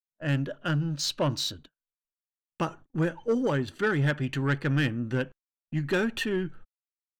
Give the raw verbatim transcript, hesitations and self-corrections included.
and unsponsored. But we're always very happy to recommend that you go to